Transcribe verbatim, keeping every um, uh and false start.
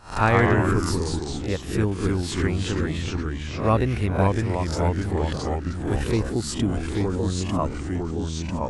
Tired of footballs, yet filled with strange dreams, Robin came back to Lochgarth with faithful Stu forlornly hollow.